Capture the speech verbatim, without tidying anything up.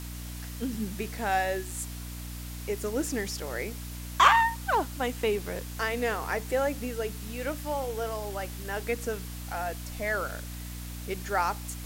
because it's a listener story. Ah, my favorite. I know. I feel like these like beautiful little like nuggets of uh, terror get dropped